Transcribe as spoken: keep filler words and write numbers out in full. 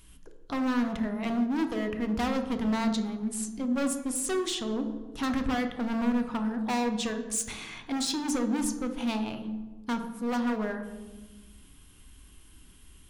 around her and withered her delicate imaginings. It was the social counterpart of a motor car, all jerks, and she was a wisp of hay, a flower.